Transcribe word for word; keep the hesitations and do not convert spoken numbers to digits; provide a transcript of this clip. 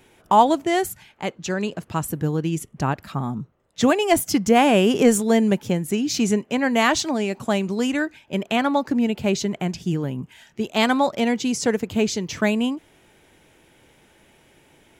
All of this at journey of possibilities dot com. Joining us today is Lynn McKenzie. She's an internationally acclaimed leader in animal communication and healing. The Animal Energy Certification Training